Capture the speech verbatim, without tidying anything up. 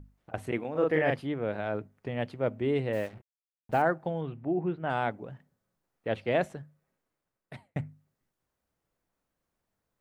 A segunda alternativa, a alternativa B é dar com os burros na água. Você acha que é essa?